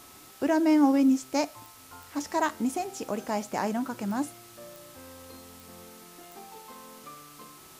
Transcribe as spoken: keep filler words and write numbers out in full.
裏面を上にして端からにセンチ折り返してアイロンかけます。